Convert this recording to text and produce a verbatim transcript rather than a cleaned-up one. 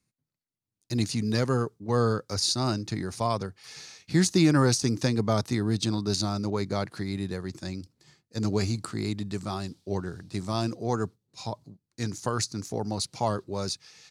And if you never were a son to your father, here's the interesting thing about the original design, the way God created everything and the way he created divine order. Divine order in first and foremost part was